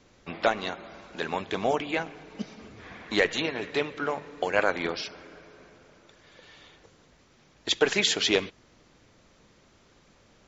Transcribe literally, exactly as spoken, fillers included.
montaña del monte Moria y allí en el templo orar a Dios. Es preciso siempre